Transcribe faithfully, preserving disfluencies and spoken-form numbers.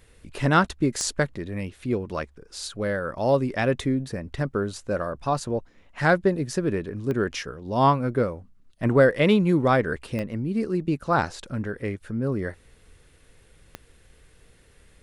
cannot be expected in a field like this, where all the attitudes and tempers that are possible have been exhibited in literature long ago, and where any new writer can immediately be classed under a familiar